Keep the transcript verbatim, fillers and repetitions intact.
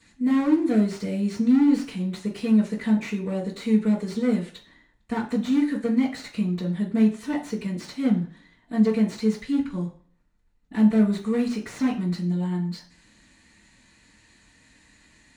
Now in those days news came to the king of the country where the two brothers lived, that the duke of the next kingdom had made threats against him and against his people, and there was great excitement in the land.